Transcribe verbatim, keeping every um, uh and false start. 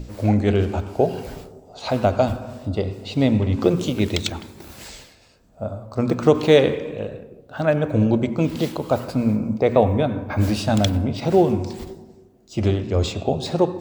공교를 받고 살다가 이제 시냇물이 끊기게 되죠. 어, 그런데 그렇게 하나님의 공급이 끊길 것 같은 때가 오면 반드시 하나님이 새로운 길을 여시고 새롭게